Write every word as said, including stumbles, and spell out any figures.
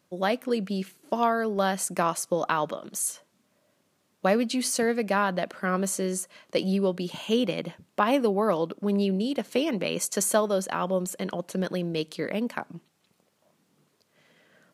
likely be far less gospel albums. Why would you serve a God that promises that you will be hated by the world when you need a fan base to sell those albums and ultimately make your income?